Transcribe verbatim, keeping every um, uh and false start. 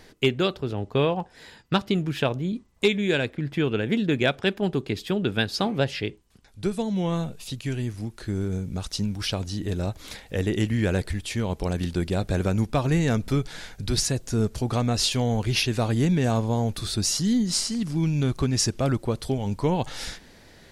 et d'autres encore. Martine Bouchardy, élue à la culture de la ville de Gap, répond aux questions de Vincent Vacher. Devant moi, figurez-vous que Martine Bouchardy est là. Elle est élue à la culture pour la ville de Gap. Elle va nous parler un peu de cette programmation riche et variée. Mais avant tout ceci, si vous ne connaissez pas le Quattro encore,